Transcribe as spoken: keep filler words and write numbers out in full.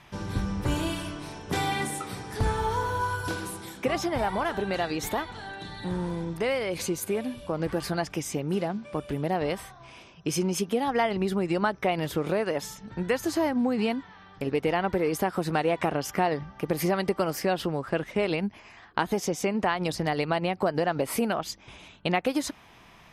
¿Crees en el amor a primera vista? Mm, debe de existir cuando hay personas que se miran por primera vez y sin ni siquiera hablar el mismo idioma caen en sus redes. De esto sabe muy bien el veterano periodista José María Carrascal, que precisamente conoció a su mujer Helen hace sesenta años en Alemania cuando eran vecinos. En aquellos